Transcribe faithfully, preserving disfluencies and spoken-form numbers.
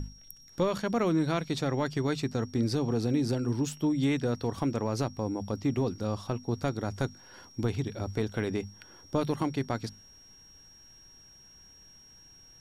په خبر او نګار کې چارواکي وایي چې تر پنځه ورځنی ځنډ وروسته یې د تورخم دروازه په موقتی ډول د خلکو تګ راتګ بهیر پیل کړی دی. په تورخم کې پاکستان